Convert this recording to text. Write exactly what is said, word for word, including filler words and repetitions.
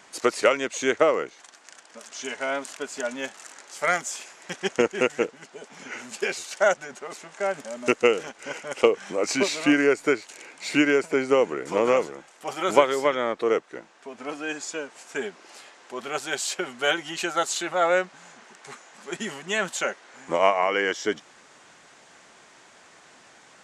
Specjalnie przyjechałeś. No, przyjechałem specjalnie z Francji. W Bieszczady do szukania. No. To znaczy świr jesteś, świr jesteś dobry. No dobra. Uważaj, uważaj na torebkę. Po drodze jeszcze w tym. Po drodze jeszcze w Belgii się zatrzymałem i w Niemczech. No ale jeszcze